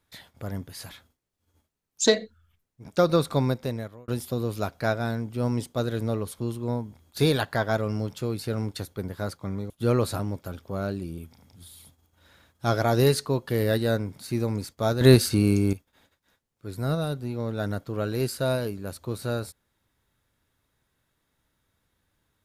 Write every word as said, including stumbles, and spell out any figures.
para empezar. Sí. Todos cometen errores, todos la cagan. Yo mis padres no los juzgo. Sí, la cagaron mucho, hicieron muchas pendejadas conmigo. Yo los amo tal cual y pues, agradezco que hayan sido mis padres y pues nada, digo, la naturaleza y las cosas